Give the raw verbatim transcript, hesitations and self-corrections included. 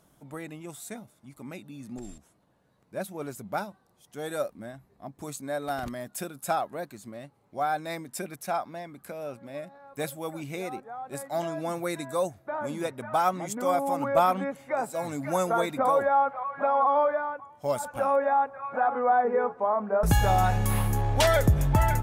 bread in yourself. You can make these moves. That's what it's about. Straight up, man. I'm pushing that line, man, to the top records, man. Why I name it To the Top, man? Because, man, that's where we headed. There's only one way to go. When you at the bottom, you start from the bottom, there's only one way to go. Horsepower. Right here from the start. Work.